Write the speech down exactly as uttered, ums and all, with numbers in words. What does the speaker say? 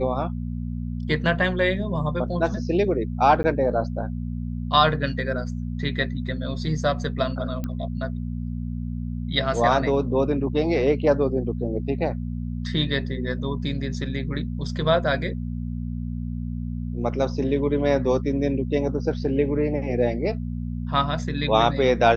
वहाँ। कितना टाइम लगेगा वहां पे पटना पहुंचने? से सिलीगुड़ी आठ घंटे का रास्ता है। आठ घंटे का रास्ता, ठीक है ठीक है, मैं उसी हिसाब से प्लान बनाऊंगा अपना भी, यहाँ से वहाँ आने दो का। दो दिन रुकेंगे, एक या दो दिन रुकेंगे, ठीक है। ठीक है ठीक है, दो तीन दिन सिलीगुड़ी, उसके बाद आगे? मतलब सिलीगुड़ी में दो तीन दिन रुकेंगे तो सिर्फ सिलीगुड़ी ही नहीं रहेंगे। हाँ हाँ, सिलीगुड़ी वहाँ नहीं। पे